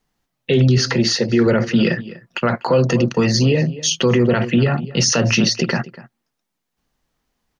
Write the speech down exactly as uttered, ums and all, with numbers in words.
Egli scrisse biografie, raccolte di poesie, storiografia e saggistica.